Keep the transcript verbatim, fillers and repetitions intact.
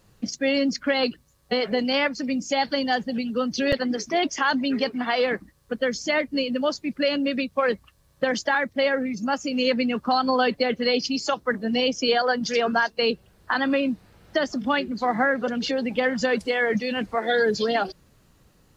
experience, Craig. The, the nerves have been settling as they've been going through it, and the stakes have been getting higher. But they're certainly, they must be playing maybe for their star player who's missing, Aoibhinn O'Connell, out there today. She suffered an A C L injury on that day. And I mean, disappointing for her, but I'm sure the girls out there are doing it for her as well.